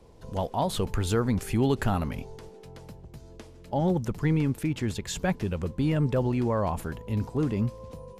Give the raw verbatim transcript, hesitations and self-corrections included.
while also preserving fuel economy. All of the premium features expected of a B M W are offered, including